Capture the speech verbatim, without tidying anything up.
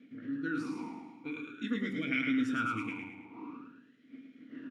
There's, even with what happened this past weekend,